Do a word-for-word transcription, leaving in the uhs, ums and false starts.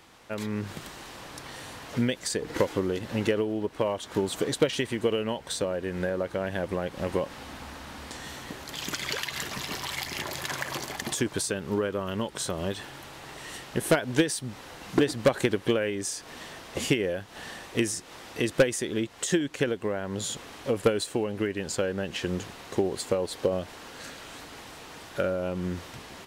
Um, mix it properly and get all the particles, especially if you've got an oxide in there like I have, like I've got two percent red iron oxide. In fact, this this bucket of glaze here is is basically two kilograms of those four ingredients I mentioned: quartz, feldspar, um,